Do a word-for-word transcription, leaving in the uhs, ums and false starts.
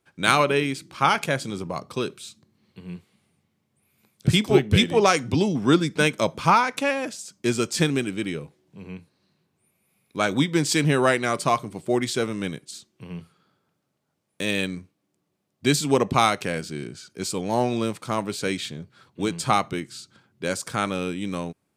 Nowadays, podcasting is about clips. Mm-hmm. People people like Blue really think a podcast is a ten minute video. Mm-hmm. Like we've been sitting here right now talking for forty-seven minutes. Mm-hmm. And this is what a podcast is. It's a long length conversation with mm-hmm. topics that's kind of, you know,